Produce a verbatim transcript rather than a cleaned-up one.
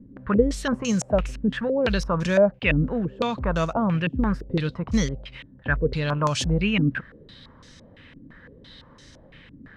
Polisens insats försvårades av röken orsakad av Anderssons pyroteknik, rapporterar Lars Wirén.